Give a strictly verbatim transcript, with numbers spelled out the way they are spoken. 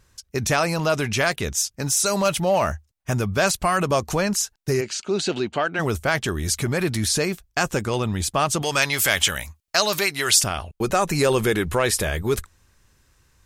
Italian leather jackets, and so much more. And the best part about Quince, they exclusively partner with factories committed to safe, ethical, and responsible manufacturing. Elevate your style without the elevated price tag with